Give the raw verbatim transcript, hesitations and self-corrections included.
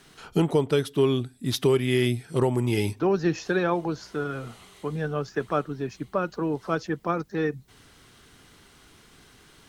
în contextul istoriei României. douăzeci și trei august o mie nouă sute patruzeci și patru face parte